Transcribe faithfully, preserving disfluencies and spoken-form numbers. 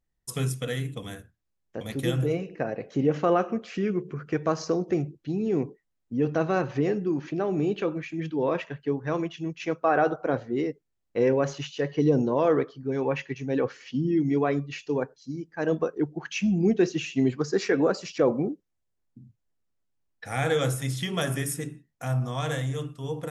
As coisas por aí, como é, Tá como é que tudo anda? bem, cara. Queria falar contigo, porque passou um tempinho e eu tava vendo finalmente alguns filmes do Oscar que eu realmente não tinha parado pra ver. É, eu assisti aquele Anora, que ganhou o Oscar de melhor filme, eu ainda estou aqui. Caramba, eu curti muito esses filmes. Você chegou a assistir algum? Cara, eu assisti, mas esse Anora aí eu tô